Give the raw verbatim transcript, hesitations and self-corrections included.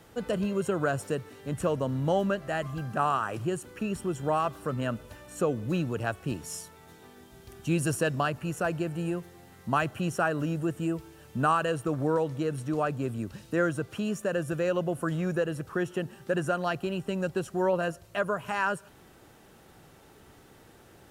that he was arrested until the moment that he died. His peace was robbed from him so we would have peace. Jesus said, my peace I give to you, my peace I leave with you. Not as the world gives do I give you. There is a peace that is available for you that is a Christian that is unlike anything that this world has ever has